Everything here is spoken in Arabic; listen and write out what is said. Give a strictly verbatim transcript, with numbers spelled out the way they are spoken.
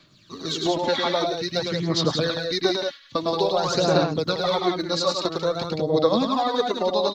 اسبوع في حلقه جديده في مسرحيه جديده. فالموضوع سهل، ما دام حابب الناس اكتر انها تبقى موجوده. انا معاك في الموضوع ده